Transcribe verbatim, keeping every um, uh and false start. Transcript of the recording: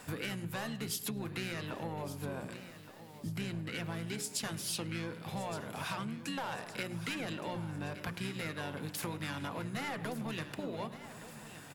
En väldigt stor del av din evangelisttjänst som ju har handlat en del om partiledarutfrågningarna, och när de håller på